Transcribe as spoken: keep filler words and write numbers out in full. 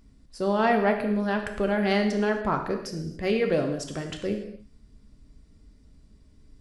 So I reckon we'll have to put our hands in our pockets and pay your bill, Mister Benchley.